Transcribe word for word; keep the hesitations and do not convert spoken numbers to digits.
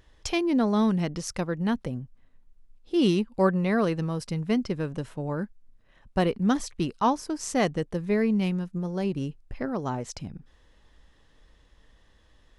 Tanion alone had discovered nothing. He, ordinarily the most inventive of the four, but it must be also said that the very name of Milady paralyzed him.